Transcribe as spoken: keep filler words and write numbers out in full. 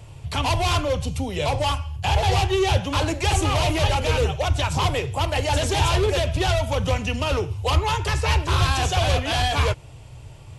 Come on, no to two years. Allegation one year that what you are me? Come here. Are you the P R for Don Jimalo? One one can say